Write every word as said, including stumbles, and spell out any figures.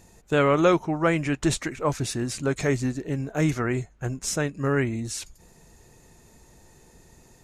There are local ranger district offices located in Avery and Saint Maries.